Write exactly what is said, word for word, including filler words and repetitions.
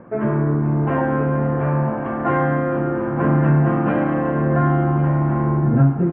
Nothing